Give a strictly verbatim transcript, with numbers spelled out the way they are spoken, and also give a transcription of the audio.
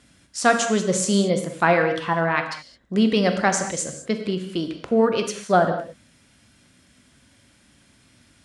Such was the scene as the fiery cataract, leaping a precipice of fifty feet, poured its flood of